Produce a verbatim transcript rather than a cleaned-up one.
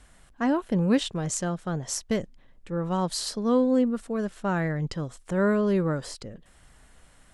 I often wished myself on a spit to revolve slowly before the fire until thoroughly roasted.